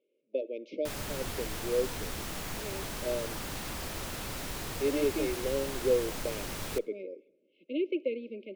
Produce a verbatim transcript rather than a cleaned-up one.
But when trust has been broken, um, it is a long road back, typically. Right. And I think that even can